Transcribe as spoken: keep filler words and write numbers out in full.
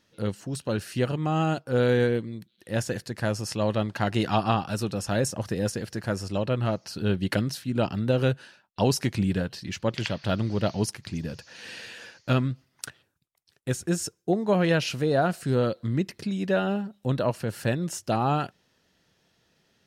äh, Fußballfirma äh, erster F C Kaiserslautern K G A A. Also das heißt, auch der erste F C Kaiserslautern hat äh, wie ganz viele andere ausgegliedert. Die sportliche Abteilung wurde ausgegliedert. Ähm, es ist ungeheuer schwer für Mitglieder und auch für Fans da